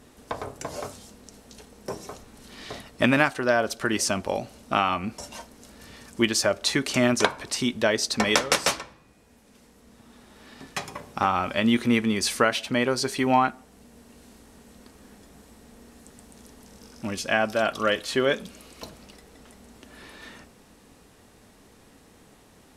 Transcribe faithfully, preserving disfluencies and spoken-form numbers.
And then after that, it's pretty simple. Um, we just have two cans of petite diced tomatoes. Uh, and you can even use fresh tomatoes if you want. And we just add that right to it.